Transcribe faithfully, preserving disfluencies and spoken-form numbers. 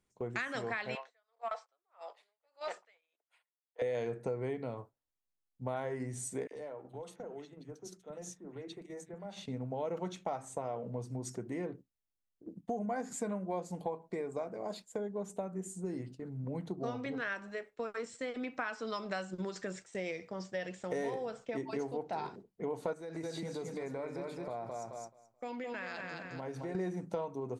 Ah, não, Calypso eu não gosto, não. Nunca gostei. É, eu também não. Mas, é, é, eu gosto, hoje em dia eu tô escutando esse Rage Against the Machine. Uma hora eu vou te passar umas músicas dele. Por mais que você não goste de um rock pesado, eu acho que você vai gostar desses aí, que é muito bom. Combinado. Depois você me passa o nome das músicas que você considera que são é, boas, que eu vou eu escutar. Vou, eu vou fazer a listinha das melhores e eu te passo. Combinado. Mas beleza então, Duda.